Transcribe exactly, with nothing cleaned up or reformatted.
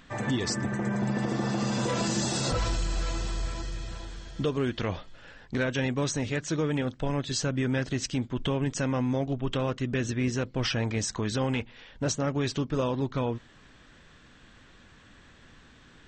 Vjesnik. Dobro jutro. Građani Bosne i Hercegovine od ponoći sa biometrijskim putovnicama mogu putovati bez viza po šengenskoj zoni. Na snagu je stupila odluka o